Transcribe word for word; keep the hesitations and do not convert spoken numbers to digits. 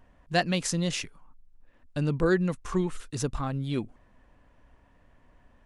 That makes an issue, and the burden of proof is upon you.